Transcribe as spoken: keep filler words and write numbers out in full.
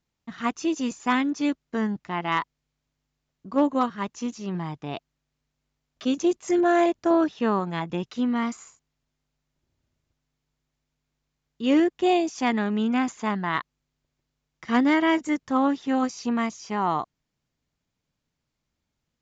はちじさんじゅっぷんからごごはちじまで期日前投票ができます。有権者の皆様、必ず投票しましょう。